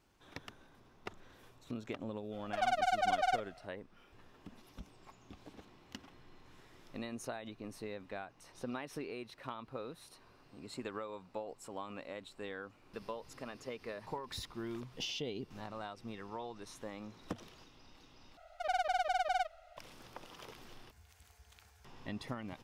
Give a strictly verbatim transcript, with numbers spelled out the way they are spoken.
This one's getting a little worn out. This is my prototype. And inside you can see I've got some nicely aged compost. You can see the row of bolts along the edge there. The bolts kind of take a corkscrew shape, and that allows me to roll this thing and turn that